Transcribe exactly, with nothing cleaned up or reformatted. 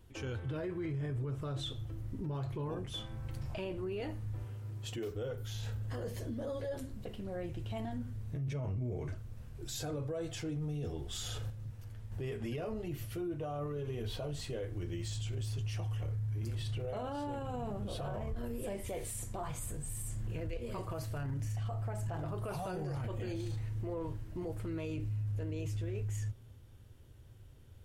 Sure. Today we have with us Mike Lawrence, Anne Weir, Stuart Burks, Alison Milden, Vicky Marie Buchanan, and John Ward. Celebratory meals. The the only food I really associate with Easter is the chocolate, the Easter eggs. Oh, so I oh, yes. associate spices. Yeah, the yes. hot cross buns. Hot cross buns. Hot cross oh, buns right, is probably yes. more more for me than the Easter eggs.